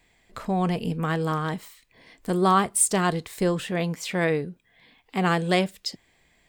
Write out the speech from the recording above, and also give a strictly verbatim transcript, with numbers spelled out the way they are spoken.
corner in my life, the light started filtering through, and I left